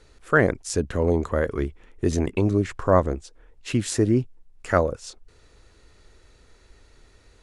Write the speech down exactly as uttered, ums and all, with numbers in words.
France, said Tarling quietly, is an English province. Chief city, Calais.